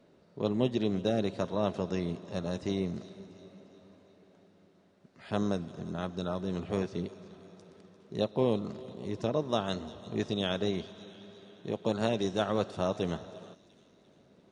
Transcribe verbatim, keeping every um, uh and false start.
والمجرم ذلك الرافضي الأثيم محمد بن عبد العظيم الحوثي يقول يترضى عنه ويثني عليه، يقول هذه دعوة فاطمة